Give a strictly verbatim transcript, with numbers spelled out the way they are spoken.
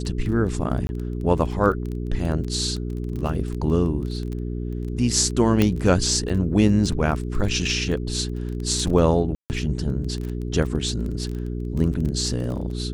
to purify, while the heart pants, life glows. These stormy gusts and winds waft precious ships, swelled Washingtons, Jeffersons, Lincoln sails.